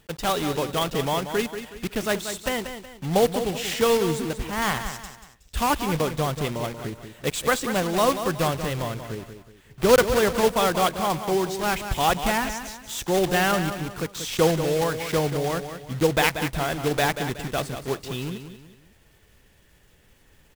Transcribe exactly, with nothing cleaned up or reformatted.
to tell you about Dante Moncrief because I've spent multiple shows in the past talking about Dante Moncrief, expressing my love for Dante Moncrief. Go to playerprofiler.com forward slash podcasts. Scroll down. You can click show more and show more. You go back through time. Go back into two thousand fourteen.